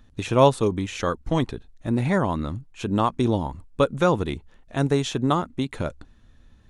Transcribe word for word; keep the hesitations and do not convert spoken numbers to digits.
They should also be sharp-pointed, and the hair on them should not be long, but velvety, and they should not be cut.